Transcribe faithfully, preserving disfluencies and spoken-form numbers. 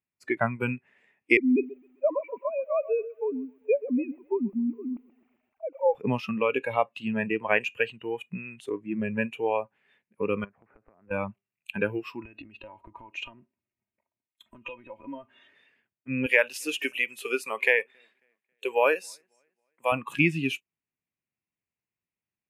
gegangen bin, eben mit auch immer schon Leute gehabt, die in mein Leben reinsprechen durften, so wie mein Mentor oder mein Professor an der, an der Hochschule, die mich da auch gecoacht haben. Und glaube ich auch immer realistisch geblieben zu wissen, okay, The Voice war ein riesiges Spiel,